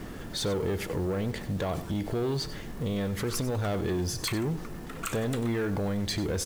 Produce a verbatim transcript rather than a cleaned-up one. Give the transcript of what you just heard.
So if rank dot equals, and first thing we'll have is two, then we are going to